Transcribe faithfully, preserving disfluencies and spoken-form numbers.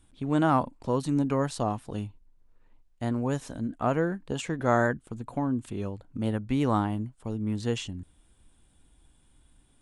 He went out, closing the door softly, and with an utter disregard for the cornfield, made a beeline for the musician.